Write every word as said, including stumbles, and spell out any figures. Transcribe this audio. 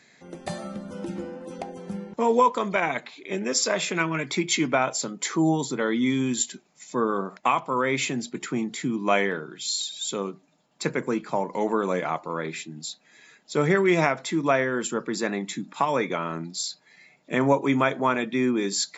Well, welcome back. In this session, I want to teach you about some tools that are used for operations between two layers, so typically called overlay operations. So here we have two layers representing two polygons, and what we might want to do is